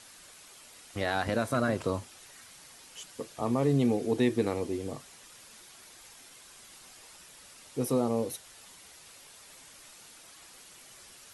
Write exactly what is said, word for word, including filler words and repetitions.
いやー、減らさないと。ちょっとあまりにもおデブなので今。で、そう、あの、